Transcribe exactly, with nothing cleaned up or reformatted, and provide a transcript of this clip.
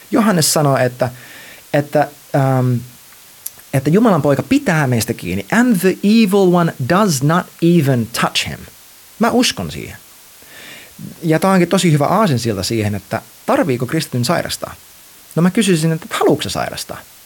Johannes sanoo, että, että, ähm, että Jumalan poika pitää meistä kiinni. And the evil one does not even touch him. Mä uskon siihen. Ja tämä onkin tosi hyvä aasinsilta siihen, että tarviiko kristityn sairastaa? No mä kysyisin, että haluatko sä sairastaa?